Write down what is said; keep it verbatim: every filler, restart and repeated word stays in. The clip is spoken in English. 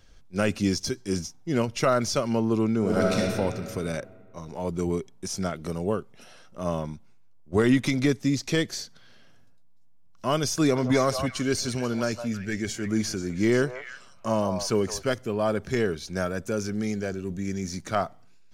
Nike is to, is you know trying something a little new, and I can't fault them for that. Um, although it's not gonna work. Um, where you can get these kicks, honestly, I'm gonna be honest with you. This is one of Nike's biggest releases of the year. Um, so expect a lot of pairs. Now that doesn't mean that it'll be an easy cop.